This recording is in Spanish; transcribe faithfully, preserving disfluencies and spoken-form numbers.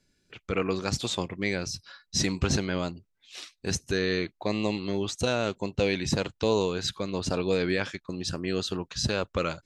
pero los gastos hormigas siempre se me van. Este, cuando me gusta contabilizar todo es cuando salgo de viaje con mis amigos o lo que sea para